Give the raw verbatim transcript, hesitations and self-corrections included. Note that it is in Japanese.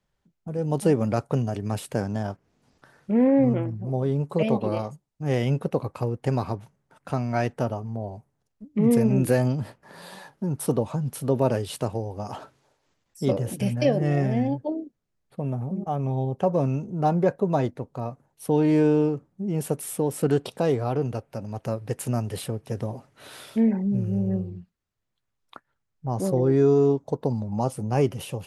あれも随分楽になりましたよね。ううん、ん、もうインクとか、便利です。えーインクとか買う手間は考えたらもう全うん。然都度、都度払いした方がいいですよね。そうですよね。ええそんな、うん、あの、多分何百枚とか、そういう印刷をする機会があるんだったらまた別なんでしょうけど、うん、ううん、うん。ん、まあそういうん、うこともまずないでしょう